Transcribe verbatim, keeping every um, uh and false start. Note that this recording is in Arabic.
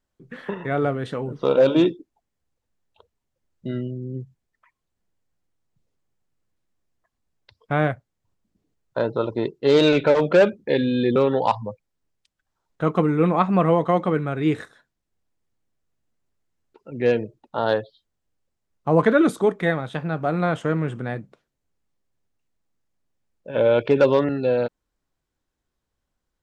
يلا يا باشا قول. سؤالي. مم، ها. عايز اقول لك ايه ايه الكوكب اللي لونه احمر؟ كوكب اللي لونه احمر هو كوكب المريخ. جامد، عايش. هو كده السكور كام؟ عشان احنا بقالنا شويه مش بنعد. آه كده اظن.